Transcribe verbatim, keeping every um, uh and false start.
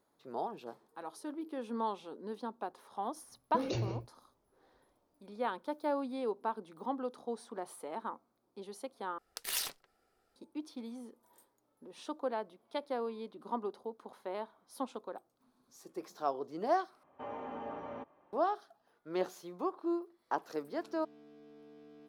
Tu manges? Alors, celui que je mange ne vient pas de France. Par contre, il y a un cacaoyer au parc du Grand Blotreau sous la serre. Et je sais qu'il y a un qui utilise le chocolat du cacaoyer du Grand Blotreau pour faire son chocolat. C'est extraordinaire. Au revoir. Merci beaucoup. À très bientôt.